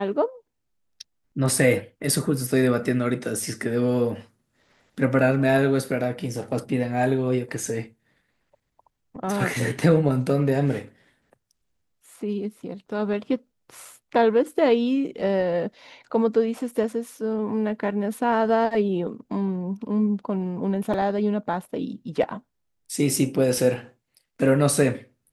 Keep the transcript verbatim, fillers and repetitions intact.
algo? No sé, eso justo estoy debatiendo ahorita, si es que debo prepararme algo, esperar a que mis papás pidan algo, yo qué sé. Es Ah, porque ok. tengo un montón de hambre. Sí, es cierto. A ver, yo ts- tal vez de ahí, eh, como tú dices, te haces uh, una carne asada y un, un- con una ensalada y una pasta y, y ya. Sí, sí, puede ser, pero no sé.